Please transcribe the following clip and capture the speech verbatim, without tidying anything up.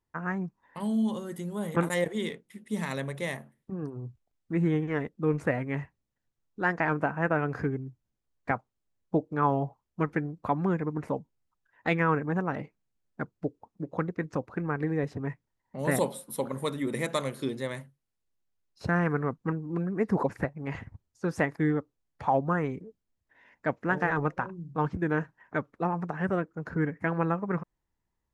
ตายเอ้าเออจริงเว้ยมันอะไรอะพี่พี่พี่หาอะไรมาแก้อืมวิธีง่ายๆโดนแสงไงร่างกายอมตะให้ตอนกลางคืนกับปลุกเงามันเป็นความมืดมันเป็นศพไอเงาเนี่ยไม่เท่าไหร่แบบปลุกบุคคลที่เป็นศพขึ้นมาเรื่อยๆใช่ไหมอ๋อแต่ศพศพมันควรจะอยู่ได้แค่ตอนกลางคืนใช่ไหมใช่มันแบบมันมันไม่ถูกกับแสงไงส่วนแสงคือแบบเผาไหม้กับร่างกายอมตะอ๋อลองคิดดูนะแบบเราอมตะให้ตอนกลางคืนกลางวันเราก็เป็น